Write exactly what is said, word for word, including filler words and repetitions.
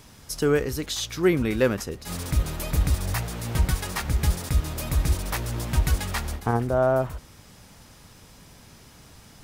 to it is extremely limited. And uh